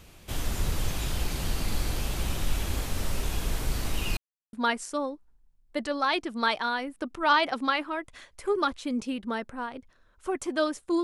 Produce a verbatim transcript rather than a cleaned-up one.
My soul, the delight of my eyes, the pride of my heart, too much indeed my pride, for to those fools